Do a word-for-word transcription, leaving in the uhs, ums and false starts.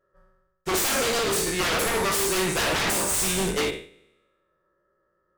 For something in this video, it's one of those things that I haven't seen it